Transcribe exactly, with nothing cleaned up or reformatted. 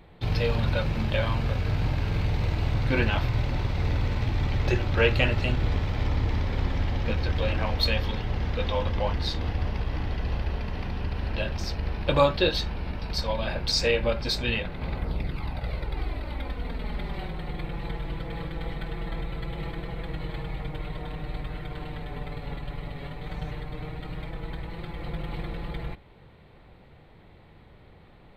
tail went up and down, but good enough. Didn't break anything. Got the plane home safely. Got all the points. That's about it. That's all I have to say about this video.